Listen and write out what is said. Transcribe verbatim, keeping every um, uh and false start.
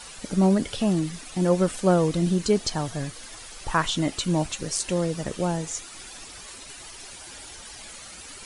But the moment came and overflowed, and he did tell her, passionate, tumultuous story that it was.